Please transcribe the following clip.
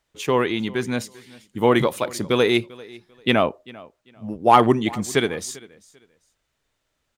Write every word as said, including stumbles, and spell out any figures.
maturity in your business. You've already got flexibility. You know, why wouldn't you consider this?